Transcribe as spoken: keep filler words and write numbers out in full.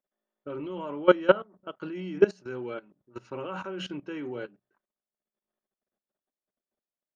Rnu ɣer waya, aql-iyi d asdawan, ḍefreɣ aḥric n taywalt.